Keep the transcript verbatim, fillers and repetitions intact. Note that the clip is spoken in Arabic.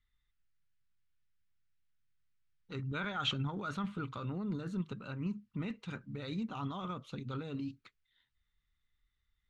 إجباري عشان هو أساسا في القانون لازم تبقى مية متر بعيد عن أقرب صيدلية ليك.